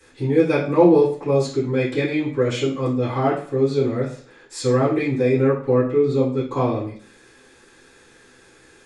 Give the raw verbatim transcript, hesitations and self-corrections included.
He knew that no wolf claws could make any impression on the hard frozen earth surrounding the inner portals of the colony.